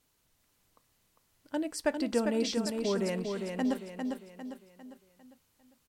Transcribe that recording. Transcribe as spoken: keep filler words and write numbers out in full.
Unexpected, Unexpected donations, donations poured in, poured in and, the, and, the, and, the, and, the, and the